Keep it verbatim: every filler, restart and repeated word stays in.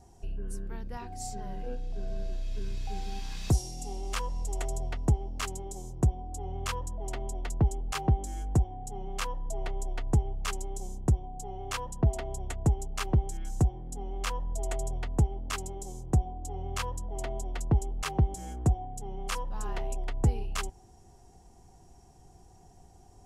Production.